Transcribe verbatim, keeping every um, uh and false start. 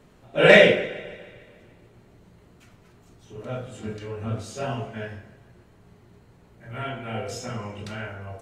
Hey! That's what happens when you don't have sound, man. And I'm not a sound man.